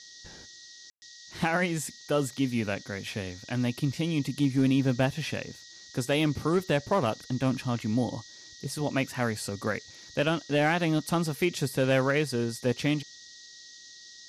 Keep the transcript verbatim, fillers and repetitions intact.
Harry's does give you that great shave, and they continue to give you an even better shave, because they improve their product and don't charge you more. This is what makes Harry's so great. They don't, they're adding tons of features to their razors, they're changing...